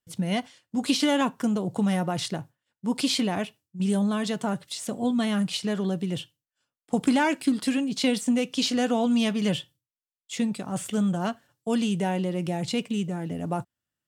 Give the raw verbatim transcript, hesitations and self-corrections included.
etmeye, bu kişiler hakkında okumaya başla. Bu kişiler milyonlarca takipçisi olmayan kişiler olabilir. Popüler kültürün içerisindeki kişiler olmayabilir. Çünkü aslında o liderlere, gerçek liderlere bak.